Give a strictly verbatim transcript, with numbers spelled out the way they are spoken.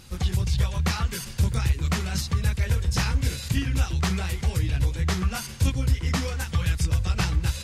気持ちがわかる都会の暮らし田舎よりジャングル昼なお暗いオイラのでぐらそこにいるようなおやつはバナナ